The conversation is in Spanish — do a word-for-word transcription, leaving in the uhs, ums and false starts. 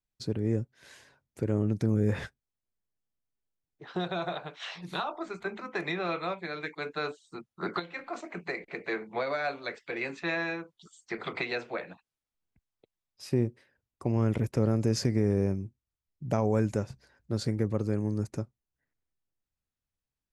servida, pero no tengo idea. No, pues está entretenido, ¿no? Al final de cuentas, cualquier cosa que te, que te mueva la experiencia, pues, yo creo que ya es buena. Sí, como el restaurante ese que da vueltas, no sé en qué parte del mundo está.